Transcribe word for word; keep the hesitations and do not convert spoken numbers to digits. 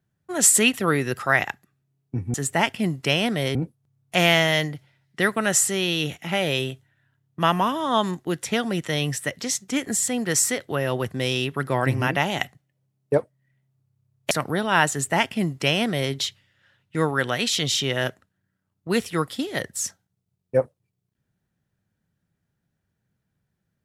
want to see through the crap. Mm-hmm. Says that can damage, mm-hmm. and they're going to see, hey, my mom would tell me things that just didn't seem to sit well with me regarding mm-hmm. my dad. Yep. What you don't realize is that can damage your relationship with your kids. Yep.